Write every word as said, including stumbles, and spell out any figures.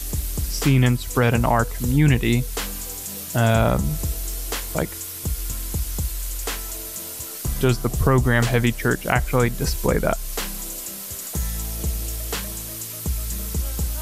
seen and spread in our community. Um, like, does the program Heavy Church actually display that?